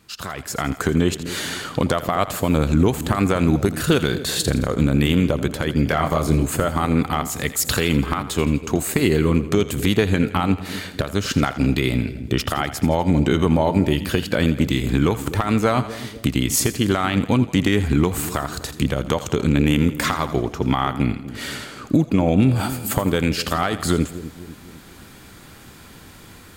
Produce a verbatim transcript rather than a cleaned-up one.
Streiks ankündigt. Und da ward von der Lufthansa nu bekriddelt, denn der Unternehmen da beteiligen da war sie nu verhan als extrem hart und to fehl und bürt wiederhin an, dass sie schnacken den. Die Streiks morgen und übermorgen, die kriegt ein wie die Lufthansa, wie die Cityline und wie die Luftfracht, wie der Tochterunternehmen Cargo to magen. Utnom von den Streik sind